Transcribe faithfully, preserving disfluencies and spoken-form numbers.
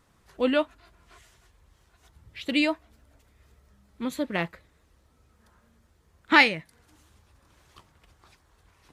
Olhou. Estreou. Não sei para que. Ai, é.